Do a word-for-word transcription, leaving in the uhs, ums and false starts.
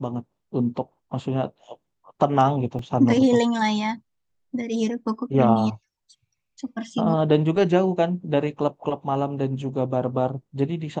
banget untuk maksudnya tenang gitu sadar Untuk tuh. healing lah ya. Dari hiruk pikuk dunia. Ya, Super sibuk. eh, dan juga jauh kan dari klub-klub malam dan juga bar-bar. Jadi di sana